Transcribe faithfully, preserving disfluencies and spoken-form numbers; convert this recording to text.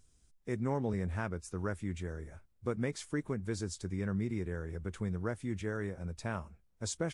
It normally inhabits the refuge area, but makes frequent visits to the intermediate area between the refuge area and the town, especially